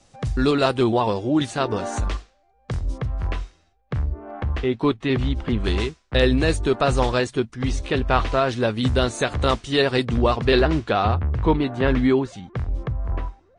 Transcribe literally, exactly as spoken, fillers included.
Lola de War roule sa bosse. Et côté vie privée, elle n'est pas en reste puisqu'elle partage la vie d'un certain Pierre-Édouard Bellanca, comédien lui aussi.